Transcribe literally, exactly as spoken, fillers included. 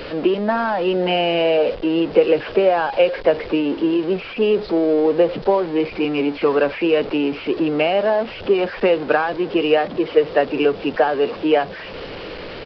Κωνσταντίνα, είναι η τελευταία έκτακτη είδηση που δεσπόζει στην ειδησιογραφία της ημέρας και χθες βράδυ κυριάρχησε στα τηλεοπτικά δελτία